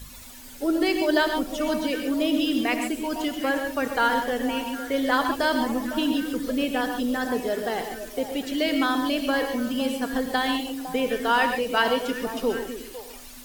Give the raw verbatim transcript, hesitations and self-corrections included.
उं'दे कोला पुच्छो जे उ'नें गी मैक्सिको च परख पड़ताल करने ते लापता मनुक्खें गी तुप्पने दा किन्ना तजरबा ऐ ते पिछले मामलें पर उं'दियें सफलताएं दे रिकार्ड दे बारे च पुच्छो।